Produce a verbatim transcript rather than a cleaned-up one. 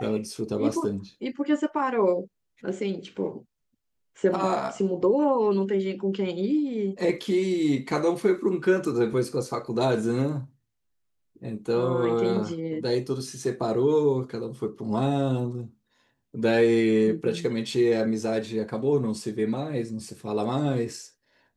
para ela desfrutar E por, bastante. e por que você parou? Assim, tipo, você se Ah, mudou, não tem gente com quem ir? é que cada um foi para um canto depois com as faculdades, né? Ah, Então, ah, entendi. daí tudo se separou, cada um foi para um lado. Daí Entendi. praticamente a amizade acabou, não se vê mais, não se fala mais.